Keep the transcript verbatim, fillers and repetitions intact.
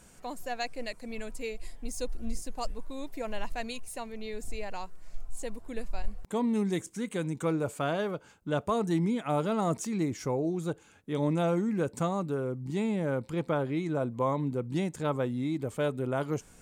On savait que notre communauté nous, nous supporte beaucoup, puis on a la famille qui sont venus aussi, alors c'est beaucoup le fun. Comme nous l'explique Nicole Lefebvre, la pandémie a ralenti les choses et on a eu le temps de bien préparer l'album, de bien travailler, de faire de la recherche.